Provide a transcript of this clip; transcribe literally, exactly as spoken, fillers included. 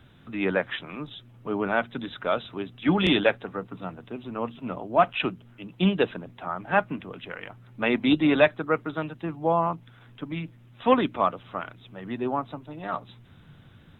the elections, we will have to discuss with duly elected representatives in order to know what should, in indefinite time, happen to Algeria. Maybe the elected representative want to be fully part of France. Maybe they want something else.